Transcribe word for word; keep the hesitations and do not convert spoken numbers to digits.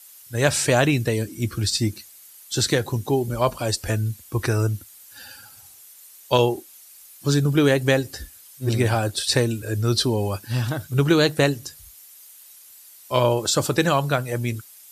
Når jeg er færdig en dag i politik, så skal jeg kunne gå med oprejst pande på gaden. Og prøv at se, nu blev jeg ikke valgt, mm. hvilket jeg har et totalt nedtur over. Ja. Men nu blev jeg ikke valgt. Og så for denne her omgang er min